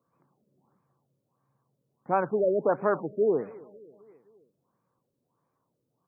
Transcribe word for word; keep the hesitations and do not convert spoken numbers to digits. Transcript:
Trying to figure out what that purpose is.